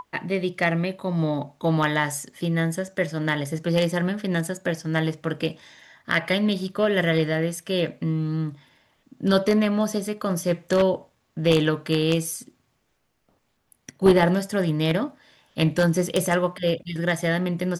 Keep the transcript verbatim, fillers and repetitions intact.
dedicarme como, como a las finanzas personales, especializarme en finanzas personales, porque acá en México la realidad es que mm, no tenemos ese concepto de lo que es cuidar nuestro dinero. Entonces es algo que desgraciadamente nos